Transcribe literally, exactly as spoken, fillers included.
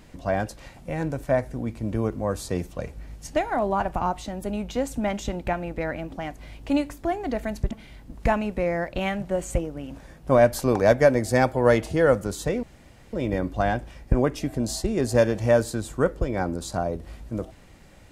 plants, and the fact that we can do it more safely. So there are a lot of options, and you just mentioned gummy bear implants. Can you explain the difference between gummy bear and the saline? No, absolutely. I've got an example right here of the saline implant, and what you can see is that it has this rippling on the side, and the